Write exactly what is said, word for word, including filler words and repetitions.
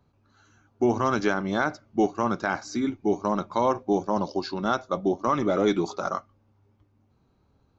بحران جمعیت، بحران تحصیل، بحران کار، بحران خشونت و بحرانی برای دختران.